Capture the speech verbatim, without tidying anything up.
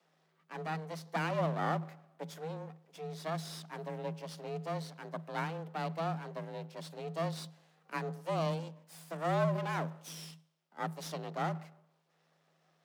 And then this dialogue between Jesus and the religious leaders and the blind beggar and the religious leaders, and they throw him out of the synagogue.